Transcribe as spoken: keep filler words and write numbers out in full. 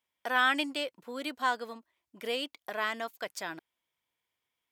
റാണിന്റെ ഭൂരിഭാഗവും great Rann of കച്ചാണ്.